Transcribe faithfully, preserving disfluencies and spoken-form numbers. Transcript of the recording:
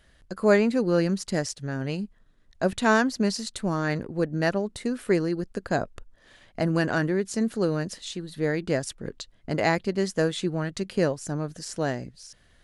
According to William's testimony, of times Missus Twine would meddle too freely with the cup, and when under its influence she was very desperate and acted as though she wanted to kill some of the slaves.